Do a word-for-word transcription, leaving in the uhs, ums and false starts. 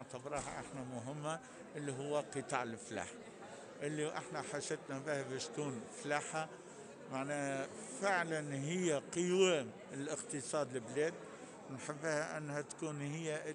نعتبرها احنا مهمة، اللي هو قطاع الفلاحة اللي احنا حاجتنا به باش تكون فلاحة معناها فعلا هي قوام الاقتصاد البلاد. نحبها انها تكون هي